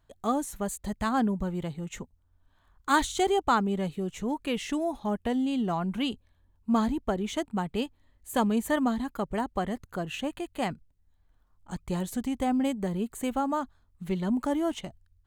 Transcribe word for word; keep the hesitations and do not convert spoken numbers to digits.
અસ્વસ્થતા અનુભવી રહ્યો છું, આશ્ચર્ય પામી રહ્યો છું કે શું હોટલની લોન્ડ્રી મારી પરિષદ માટે સમયસર મારાં કપડાં પરત કરશે કે કેમ. અત્યાર સુધી તેમણે દરેક સેવામાં વિલંબ કર્યો છે.